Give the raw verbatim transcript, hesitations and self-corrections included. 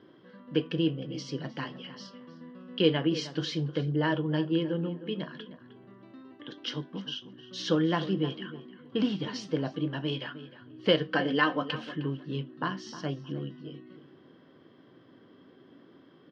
de crímenes y batallas. ¿Quién ha visto sin temblar un hayedo en un pinar? Los chopos son la ribera, liras de la primavera, cerca del agua que fluye, pasa y huye.